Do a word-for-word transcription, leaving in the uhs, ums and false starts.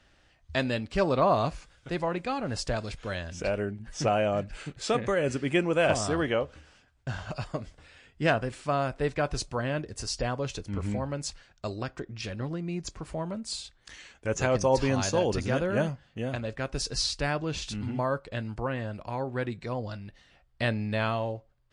and then kill it off, they've already got an established brand. Saturn, Scion, sub-brands that begin with S. Uh, there we go. Um, yeah, they've uh, they've got this brand. It's established. It's mm-hmm. performance. Electric generally means performance. That's they how it's all being sold together. Isn't it? Yeah, yeah. And they've got this established mm-hmm. mark and brand already going, and now